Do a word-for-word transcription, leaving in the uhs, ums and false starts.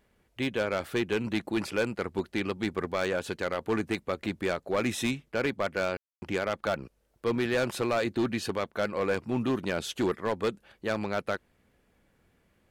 Di daerah Veden di Queensland terbukti lebih berbahaya secara politik bagi pihak koalisi daripada diharapkan. Pemilihan sela itu disebabkan oleh mundurnya Stuart Robert yang mengatakan